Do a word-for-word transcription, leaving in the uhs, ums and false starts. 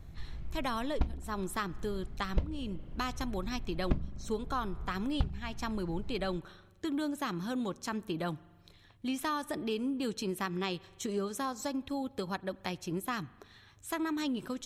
Theo đó, lợi nhuận ròng giảm từ tám nghìn ba trăm bốn mươi hai tỷ đồng xuống còn tám nghìn hai trăm mười bốn tỷ đồng, tương đương giảm hơn một trăm tỷ đồng. Lý do dẫn đến điều chỉnh giảm này chủ yếu do doanh thu từ hoạt động tài chính giảm. Sang năm hai nghìn không trăm